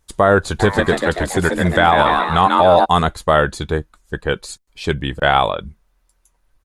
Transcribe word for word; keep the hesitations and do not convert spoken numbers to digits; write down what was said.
Expired certificates are considered invalid. Not all unexpired certificates should be valid.